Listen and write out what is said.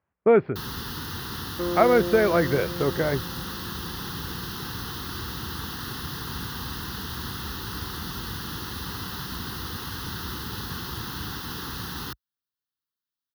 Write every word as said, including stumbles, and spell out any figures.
Listen, I'm going to say it like this, okay?